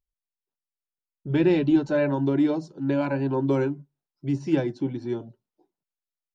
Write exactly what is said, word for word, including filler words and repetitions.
Bere heriotzaren ondorioz, negar egin ondoren, bizia itzuli zion.